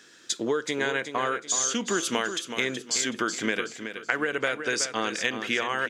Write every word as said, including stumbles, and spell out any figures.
working on it are super smart and super committed. I read about this on N P R